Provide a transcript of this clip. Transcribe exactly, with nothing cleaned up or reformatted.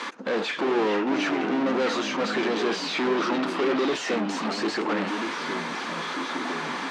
É, tipo, o último, uma das últimas que a gente assistiu junto foi Adolescentes, não sei se eu conheço.